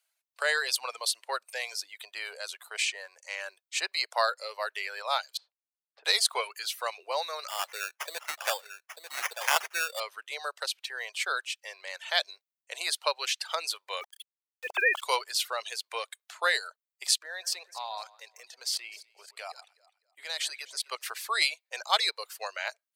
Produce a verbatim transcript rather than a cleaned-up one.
Prayer is one of the most important things that you can do as a Christian and should be a part of our daily lives. Today's quote is from well-known author Timothy Keller, Timothy the pastor of Redeemer Presbyterian Church in Manhattan, and he has published tons of books. Today's quote is from his book, Prayer, Experiencing Awe and Intimacy with God. You can actually get this book for free in audiobook format